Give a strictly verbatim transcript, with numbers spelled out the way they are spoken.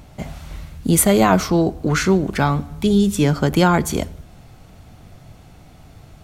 以赛亚书五十五章第一节和第二节。